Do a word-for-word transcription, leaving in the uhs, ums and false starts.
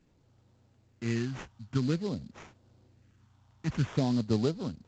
is deliverance. It's a song of deliverance.